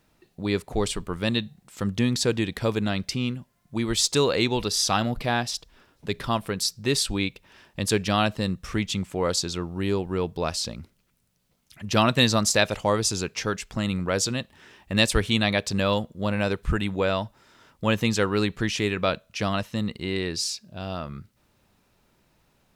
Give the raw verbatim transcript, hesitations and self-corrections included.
we, of course, were prevented from doing so due to covid nineteen. We were still able to simulcast the conference this week, and so Jonathan preaching for us is a real, real blessing. Jonathan is on staff at Harvest as a church planting resident, and that's where he and I got to know one another pretty well. One of the things I really appreciated about Jonathan is um,